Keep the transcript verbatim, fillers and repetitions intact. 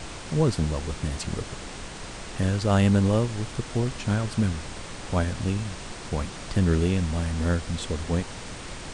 I was in love with Nancy River, as I am in love with the poor child's memory, quietly, quite tenderly in my American sort of way.